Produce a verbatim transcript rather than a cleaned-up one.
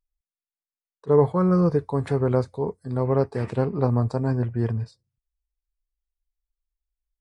Trabajó al lado de Concha Velasco en la obra teatral "Las manzanas del viernes".